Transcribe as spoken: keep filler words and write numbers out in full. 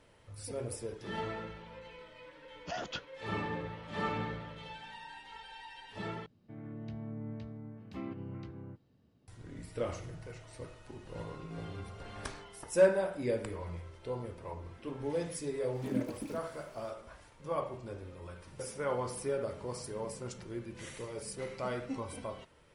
Sve na svijetu. I strašno je teško svaki put. Scena i avioni. To mi je problem. Turbulencije, ja umiram od straha, a dva put nedeljno letim. Sve ovo sjeda, kosi, ovo sve što vidite, to je sve taj prostat.